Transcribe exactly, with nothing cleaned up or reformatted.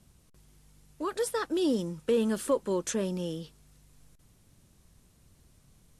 What does that mean, being a football trainee?